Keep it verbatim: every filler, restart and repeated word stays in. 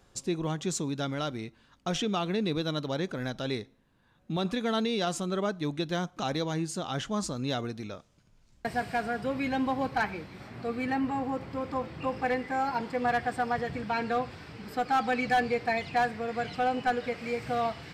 वसतिगृहांची सुविधा मिळावी अशी मागणी निवेदनाद्वारे करण्यात आली. मंत्रिगणांनी या संदर्भात योग्य त्या कार्यवाहीचं आश्वासन यावेळी दिलं. सरकारचा जो विलंब होत आहे तो विलंब होतो तो तोपर्यंत आमचे मराठा समाजातील बांधव स्वतः बलिदान देत आहेत. त्याचबरोबर कळंब तालुक्यातली एक